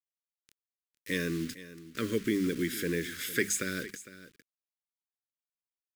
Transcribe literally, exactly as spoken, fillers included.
And I'm hoping that we finish, fix that